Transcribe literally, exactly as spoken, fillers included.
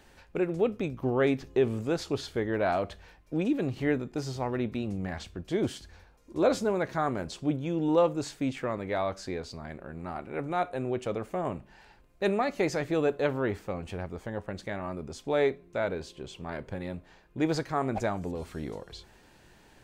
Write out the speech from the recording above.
But it would be great if this was figured out. We even hear that this is already being mass-produced. Let us know in the comments, would you love this feature on the Galaxy S nine or not? And if not, in which other phone? In my case, I feel that every phone should have the fingerprint scanner on the display. That is just my opinion. Leave us a comment down below for yours.